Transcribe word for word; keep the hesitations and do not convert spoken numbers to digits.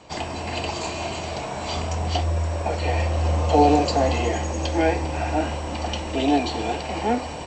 Okay, pull it inside here. Right. Uh-huh. Lean into it. Mm-hmm.